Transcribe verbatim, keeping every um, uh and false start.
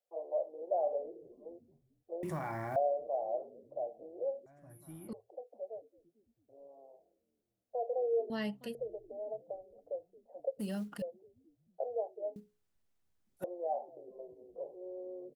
ngọn núi nào đấy thỏa thỏa thỏa chí thỏa chí ngoài cái gì không âm nhạc thì âm nhạc thì mình cũng